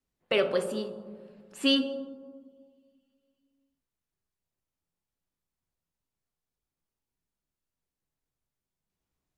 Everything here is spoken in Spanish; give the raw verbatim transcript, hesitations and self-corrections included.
Pero pues sí, sí,